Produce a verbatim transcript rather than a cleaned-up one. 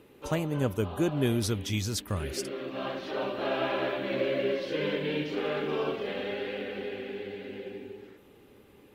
claiming of the good news of Jesus Christ.